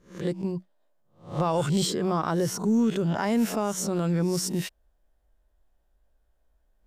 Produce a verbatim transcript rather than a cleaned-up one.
blicken. War auch nicht immer alles gut und einfach, sondern wir mussten